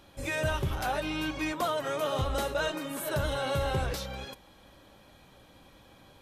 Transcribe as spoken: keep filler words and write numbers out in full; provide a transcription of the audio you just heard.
جرح قلبي مرة ما بنساش.